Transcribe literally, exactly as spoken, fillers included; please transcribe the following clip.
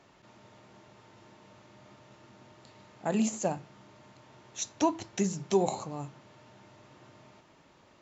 алиса чтоб ты сдохла